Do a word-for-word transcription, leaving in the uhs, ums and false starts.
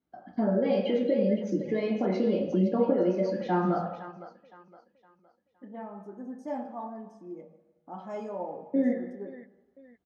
很累，就是对你的脊椎或者是眼睛都会有一些损伤的。是这样子，这是健康问题，啊，还有就是这个嗯。